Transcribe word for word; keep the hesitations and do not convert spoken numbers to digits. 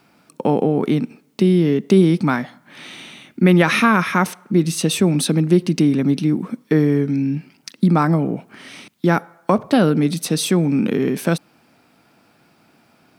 og år ind. Det, det er ikke mig. Men jeg har haft meditation som en vigtig del af mit liv øh, i mange år. Jeg opdagede meditation øh, først